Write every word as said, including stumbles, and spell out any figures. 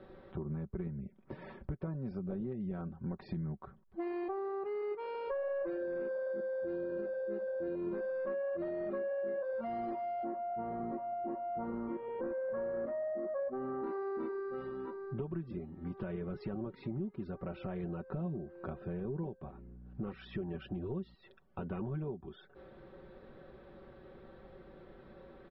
турне премії. Питання задає Ян Максимюк. Добрый день, вітаю вас Ян Максимюк и запрашаю на каву в кафе «Европа». Наш сённяшні гость Адам Глобус.